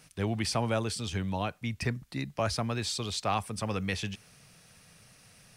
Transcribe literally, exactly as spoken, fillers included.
There will be some of our listeners who might be tempted by some of this sort of stuff and some of the message.